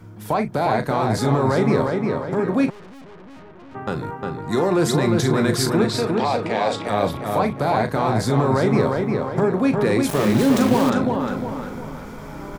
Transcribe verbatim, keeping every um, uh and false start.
Fight Back, Fight back on Zoomer Radio. Radio. Heard week. You're listening, You're listening to an exclusive, to an exclusive podcast, podcast of Fight Back, Fight back on Zoomer Radio. Radio. Heard weekdays from noon to one.